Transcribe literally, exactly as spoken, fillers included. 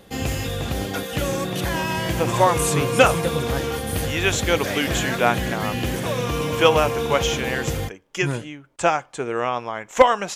The pharmacy? No. You just go to blue chew dot com, fill out the questionnaires that they give you, talk to their online pharmacist.